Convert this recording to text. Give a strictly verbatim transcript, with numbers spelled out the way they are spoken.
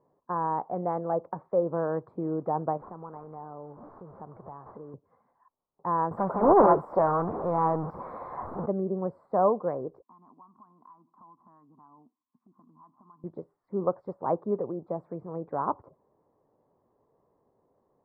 uh, and then like a favor or two done by someone I know in some capacity. Uh, so I signed with Headstone, and the meeting was so great. And at one point, I told her, you know, she said we had someone who just who looks just like you that we just recently dropped.